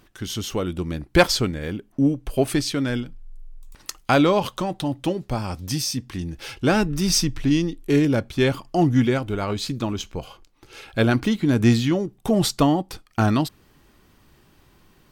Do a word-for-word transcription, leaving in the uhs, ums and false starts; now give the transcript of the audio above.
que ce soit le domaine personnel ou professionnel. Alors, qu'entend-on par discipline? La discipline est la pierre angulaire de la réussite dans le sport. Elle implique une adhésion constante à un enseignement.